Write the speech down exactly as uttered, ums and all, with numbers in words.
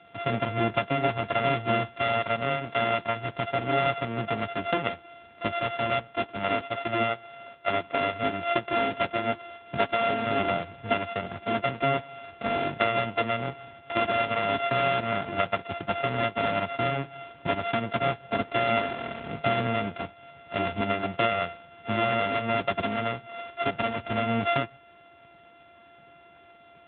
Centros educativos a través de esta herramienta de esta salida son mucho más sencillas. Quizás se adapte con mayor facilidad a través del ciclo educativo de cada uno de los de los centros. Por lo tanto, realmente tenemos que agradecer la participación y la colaboración de los centros porque es un momento en las monumentales y en el año de patrimonio que tenemos que tener un